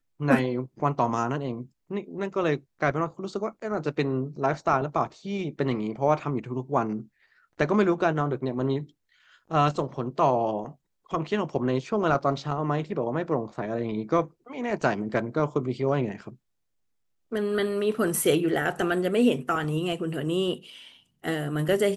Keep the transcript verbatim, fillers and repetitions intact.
ในวันต่อมานั่นเองนี่นั่นก็เลยกลายเป็นว่ารู้สึกว่าเอ๊ะอาจจะเป็นไลฟ์สไตล์หรือเปล่าที่เป็นอย่างนี้เพราะว่าทำอยู่ทุกๆวัน แต่ก็ไม่รู้การนอนดึกเนี่ยมันมีเอ่อส่งผลต่อความคิดของผมในช่วงเวลาตอนเช้าไหมที่แบบว่าไม่โปร่งใสอะไรอย่างนี้ก็ไม่แน่ใจเหมือนกันก็คุณพี่คิดว่ายังไงครับมันมันมีผลเสียอยู่แล้วแต่มันจะไม่เห็นตอนนี้ไงคุณโทนี่เออมันก็จะ